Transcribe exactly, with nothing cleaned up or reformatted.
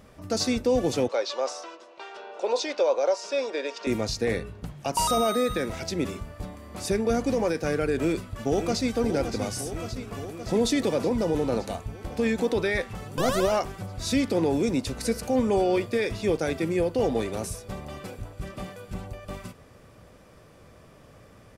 型シートをご紹介します。このシートはガラス繊維でできていまして、厚さは れいてんはちミリ、せんごひゃくどまで耐えられる防火シートになってます。このシートがどんなものなのかということで、まずはシートの上に直接コンロを置いて火を焚いてみようと思います。